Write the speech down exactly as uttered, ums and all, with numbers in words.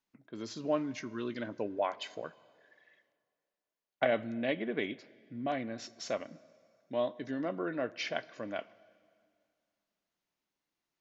because this is one that you're really going to have to watch for. I have negative eight minus seven. Well, if you remember in our check from that